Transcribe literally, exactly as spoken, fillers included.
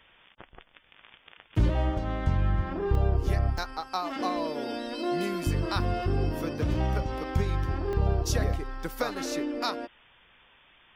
Yeah, uh, uh, uh, oh, music, ah, uh, for the p- p- people. Check yeah. it, the fellowship, ah. Uh.